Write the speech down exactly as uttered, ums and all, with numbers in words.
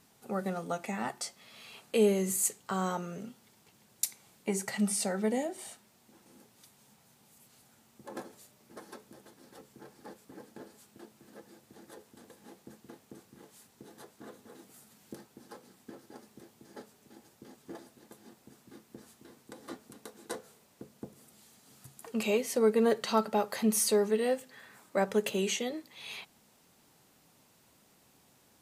we're going to look at is um, is conservative, okay, so we're going to talk about conservative replication.